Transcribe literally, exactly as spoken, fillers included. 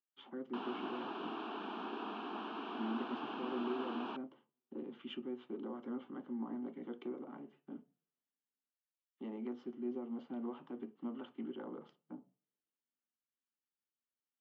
مش حاجات بيخش فيها. يعني عندك مثلا حوار الليزر مثلا، آه، في شبهات في لو هتعمله في مكان معين، لكن غير كده لا عادي، فاهم؟ يعني جلسة ليزر مثلا الواحدة بمبلغ كبير أوي أصلا، فاهم؟